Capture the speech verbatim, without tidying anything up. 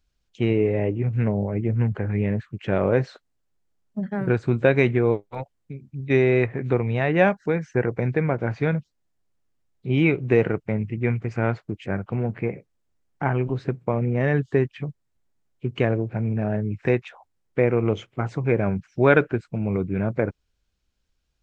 que ellos no, ellos nunca habían escuchado eso. Ajá. Resulta que yo de, dormía allá, pues de repente en vacaciones, y de repente yo empezaba a escuchar como que algo se ponía en el techo y que algo caminaba en el techo, pero los pasos eran fuertes como los de una persona.